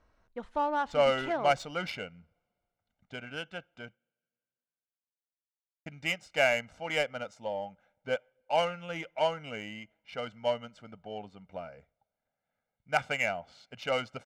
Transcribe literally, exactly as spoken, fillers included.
You'll fall off so and be killed. So my solution, condensed game, forty-eight minutes long, that only, only shows moments when the ball is in play. Nothing else. It shows the